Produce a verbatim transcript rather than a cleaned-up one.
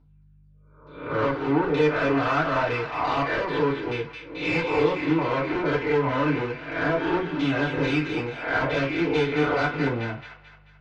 School ਦੇ ਪਰਿਵਾਰ ਬਾਰੇ ਆਪ ਸੋਚ ਕੇ ਇਹ ਬਹੁਤ ਹੀ ਮਹੱਤਵਪੂਰਨ ਬੱਚੇ ਹੋਣਗੇ। ਕੁਝ ਚੀਜ਼ਾਂ ਖਰੀਦ ਕੇ ਆਪਾਂ ਕਿ ਇਹ ਰੱਖ ਲਈਆਂ।